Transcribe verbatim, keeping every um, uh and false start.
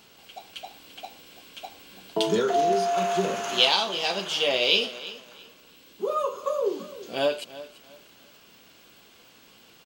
There is a J. Yeah, we have a J. Woohoo! Okay.